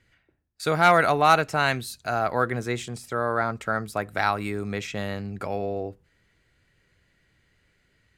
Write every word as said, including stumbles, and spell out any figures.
So, Howard, a lot of times uh, organizations throw around terms like value, mission, goal.